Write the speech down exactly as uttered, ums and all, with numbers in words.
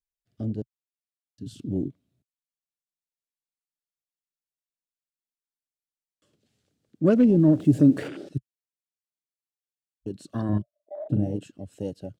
under this wall. Whether or not you think kids are an age of theatre,